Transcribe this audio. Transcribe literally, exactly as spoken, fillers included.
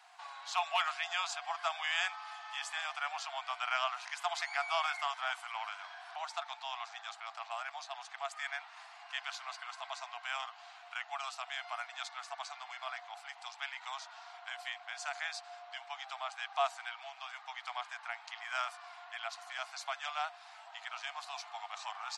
Son buenos niños, se portan muy bien y este año tenemos un montón de regalos. Es que estamos encantados de estar otra vez en Logroño. Vamos a estar con todos los niños, pero trasladaremos a los que más tienen, que hay personas que lo están pasando peor. Recuerdos también para niños que lo están pasando muy mal en conflictos bélicos. En fin, mensajes de un poquito más de paz en el mundo, de un poquito más de tranquilidad en la sociedad española y que nos llevemos todos un poco mejor, ¿no es?